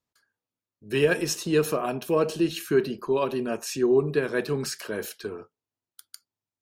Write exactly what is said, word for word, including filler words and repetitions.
Wer ist hier verantwortlich für die Koordination der Rettungskräfte?